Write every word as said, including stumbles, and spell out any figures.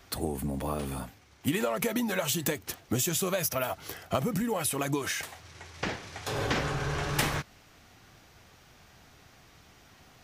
Trouve, mon brave. Il est dans la cabine de l'architecte, Monsieur Sauvestre, là. Un peu plus loin, sur la gauche.